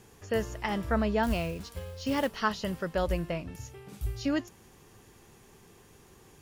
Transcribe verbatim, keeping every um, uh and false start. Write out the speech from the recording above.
And from a young age, she had a passion for building things. She would